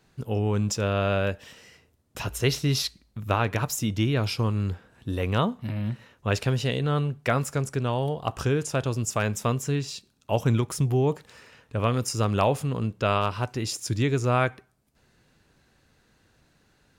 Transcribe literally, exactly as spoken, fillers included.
Und äh, tatsächlich gab es die Idee ja schon länger, mhm. weil ich kann mich erinnern, ganz, ganz genau, April zweitausendzweiundzwanzig, auch in Luxemburg, da waren wir zusammen laufen und da hatte ich zu dir gesagt,